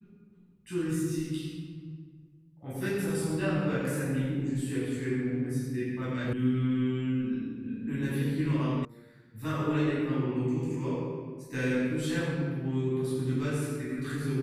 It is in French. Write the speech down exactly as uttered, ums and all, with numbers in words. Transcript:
Touristique. En fait, ça ressemblait un peu à Xamil, où je suis actuellement, mais c'était pas mal. Le, le navire qui nous ramenait vingt euros l'aller, vingt euros le retour, tu vois. C'était un peu cher pour, euh, parce que de base, c'était que treize euros.